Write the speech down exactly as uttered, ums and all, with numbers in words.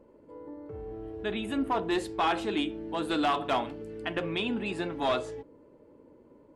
The reason for this partially was the lockdown, and the main reason was